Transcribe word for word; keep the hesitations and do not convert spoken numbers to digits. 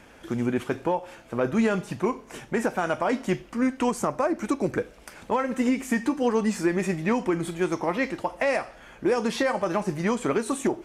Au niveau des frais de port, ça va douiller un petit peu, mais ça fait un appareil qui est plutôt sympa et plutôt complet. Donc voilà mes petits geeks, c'est tout pour aujourd'hui. Si vous avez aimé cette vidéo, vous pouvez nous soutenir et nous encourager avec les trois R. Le R de share en partageant cette vidéo sur les réseaux sociaux.